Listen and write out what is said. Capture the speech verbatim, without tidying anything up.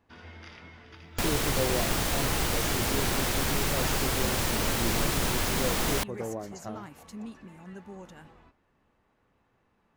最后的晚餐。